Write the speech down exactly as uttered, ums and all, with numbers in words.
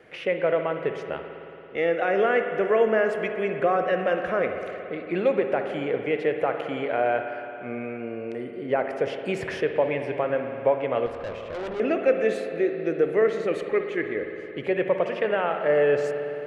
Księga romantyczna. And I like the romance between God and mankind. I, i lubię taki, wiecie, taki e, mm, jak coś iskrzy pomiędzy Panem Bogiem a ludzkością. When you look at this, the, the, the verses of scripture here. I kiedy popatrzycie na e,